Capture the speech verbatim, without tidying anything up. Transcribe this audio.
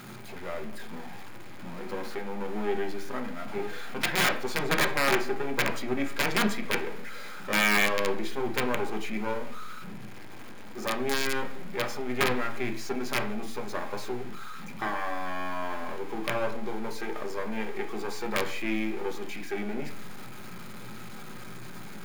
Možná víc, no. No, je to asi jenom novou jedeš ze strany, ne? To jsem zvědav na vysvětlení pana Příhody v každém případě. Když jsme u téma rozhodčího, za mě, já jsem viděl nějakých sedmdesát minut z toho zápasu a dokoukával jsem to v noci a za mě jako zase další rozhodčí, který není